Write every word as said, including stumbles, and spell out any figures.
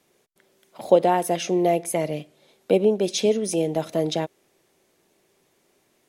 خدا ازشون نگذره. ببین به چه روزی انداختن جوانو.